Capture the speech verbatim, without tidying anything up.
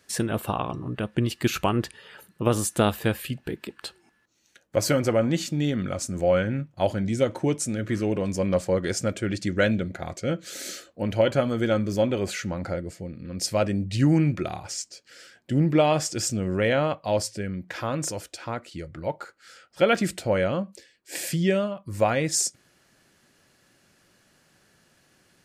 bisschen erfahren. Und da bin ich gespannt, was es da für Feedback gibt. Was wir uns aber nicht nehmen lassen wollen, auch in dieser kurzen Episode und Sonderfolge, ist natürlich die Random-Karte. Und heute haben wir wieder ein besonderes Schmankerl gefunden, und zwar den Dune Blast. Dune Blast ist eine Rare aus dem Khans of Tarkir Block. Relativ teuer. Vier weiß